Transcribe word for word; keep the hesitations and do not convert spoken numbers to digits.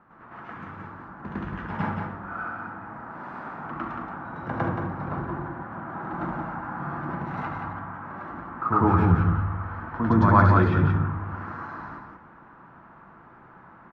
Caution. Point to isolation.